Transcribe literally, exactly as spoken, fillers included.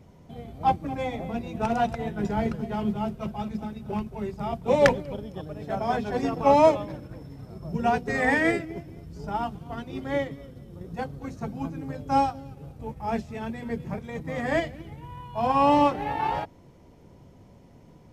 अपने बनी गाला के नाजायज तजावुज़ात का पाकिस्तानी कौम को हिसाब दो। शहबाज शरीफ को बुलाते हैं साफ पानी में, जब कोई सबूत नहीं मिलता तो आशियाने में धर लेते हैं और